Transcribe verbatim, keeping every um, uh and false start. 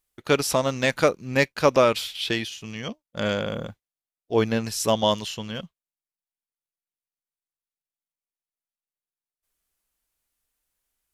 Yukarı sana ne ka- ne kadar şey sunuyor? Ee, oynanış zamanı sunuyor.